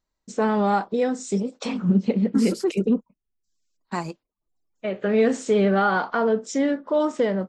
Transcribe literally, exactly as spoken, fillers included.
さんはミヨシーって呼んでるんですけど、はい。えっと、ミヨシーは、あの、中高生の